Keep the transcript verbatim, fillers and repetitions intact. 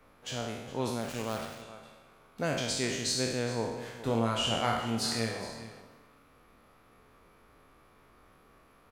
začali označovať najčastejšie svätého Tomáša Akvinského.